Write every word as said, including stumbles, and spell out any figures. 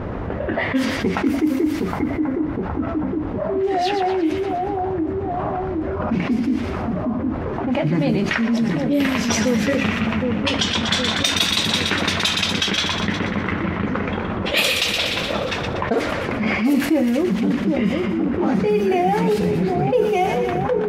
Get the minutes. Hello. Hello. Hello.